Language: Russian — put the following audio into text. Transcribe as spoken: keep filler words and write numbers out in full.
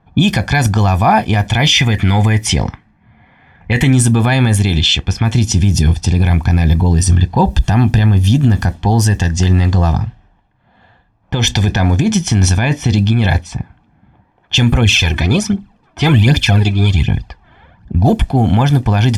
и как раз голова и отращивает новое тело. Это незабываемое зрелище. Посмотрите видео в телеграм-канале «Голый землекоп», там прямо видно, как ползает отдельная голова. То, что вы там увидите, называется регенерация. Чем проще организм, тем легче он регенерирует. Губку можно положить